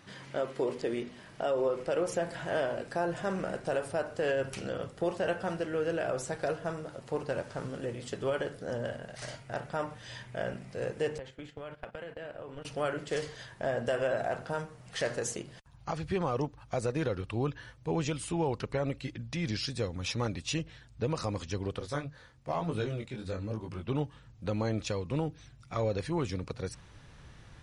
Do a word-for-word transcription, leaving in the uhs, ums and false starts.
پورته وي او پر اوسه کال هم تلفات پورته رقم درلودل او سکل هم پورته رقم لري چې دواړه ارقام د تشویش وړ خبره ده او موږ غواړو چې دغه ارقام کښته سي. عفیفي معروف ازادي رادیو ټول په وجل سو او ټپیانو کې ډېری شجاع او مشمان دي چې د مخامخ جګړو ترڅنګ په عامو ځایونو کې د ځانمرګو بریدونو د ماین چاودنو او د فیوژنو په ترڅ